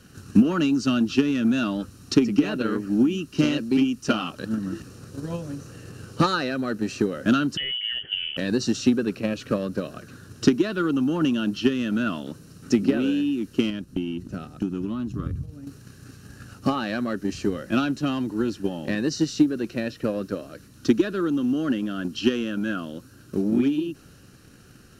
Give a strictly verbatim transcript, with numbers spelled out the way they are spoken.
Mornings on J M L, together, together we can't be top. Rolling. Hi, I'm Art Bashur. And I'm T and this is Sheba the Cash Call Dog. Together in the morning on J M L, together we can't be top. Do the lines right. Hi, I'm Art Bashur. And I'm Tom Griswold. And this is Sheba the Cash Call Dog. Together in the morning on J M L, we